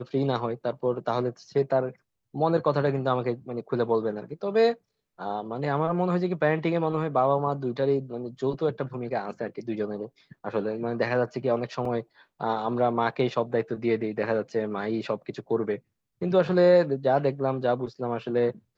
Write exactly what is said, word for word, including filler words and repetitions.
Free না হয় তারপর তাহলে সে তার মনের কথাটা কিন্তু আমাকে মানে খুলে বলবেন আর কি। তবে আহ মানে আমার মনে হয় যে কি প্যারেন্টিং এ মনে হয় বাবা মা দুইটারই মানে যৌথ একটা ভূমিকা আছে আর কি, দুইজনেরই। আসলে মানে দেখা যাচ্ছে কি অনেক সময় আহ আমরা মাকেই সব দায়িত্ব দিয়ে দিই, দেখা যাচ্ছে মাই সবকিছু করবে। কিন্তু আসলে যা দেখলাম যা বুঝলাম আসলে